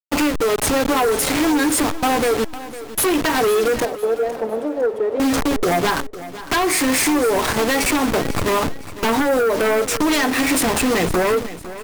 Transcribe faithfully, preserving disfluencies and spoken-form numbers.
这个阶段，我其实能想到的最大的一个转折点，可能就是我决定出国吧。当时是我还在上本科，然后我的初恋他是想去美国